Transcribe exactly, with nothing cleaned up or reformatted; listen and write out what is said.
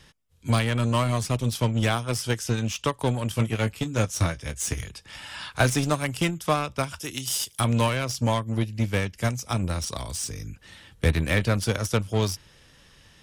Marianne Neuhaus hat uns vom Jahreswechsel in Stockholm und von ihrer Kinderzeit erzählt. Als ich noch ein Kind war, dachte ich, am Neujahrsmorgen würde die Welt ganz anders aussehen. Wer den Eltern zuerst ein frohes